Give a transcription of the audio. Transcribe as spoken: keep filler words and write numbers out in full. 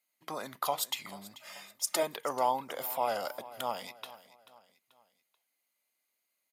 People in costume stand around a fire at night.